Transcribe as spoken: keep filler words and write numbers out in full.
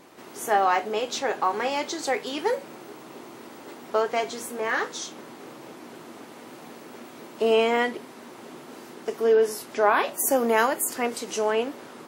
So I've made sure all my edges are even. Both edges match. And the glue is dry, so now it's time to join